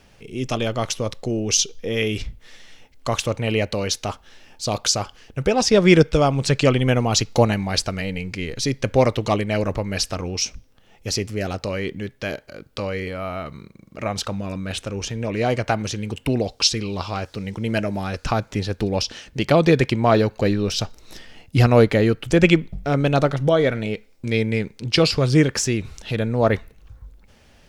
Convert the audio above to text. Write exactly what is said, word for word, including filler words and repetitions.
Italia kaksituhattakuusi, ei, kaksituhattaneljätoista Saksa. No pelasi ihan viihdyttävää, mutta sekin oli nimenomaan sit konemaista meininkiä. Sitten Portugalin Euroopan mestaruus ja sitten vielä toi, nyt toi äh, Ranskan maailmanmestaruus, niin ne oli aika tämmöisillä niin tuloksilla haettu niin nimenomaan, että haettiin se tulos, mikä on tietenkin maajoukkueen jutussa ihan oikea juttu. Tietenkin äh, mennään takaisin Bayerniin, niin, niin Joshua Zirkzee, heidän nuori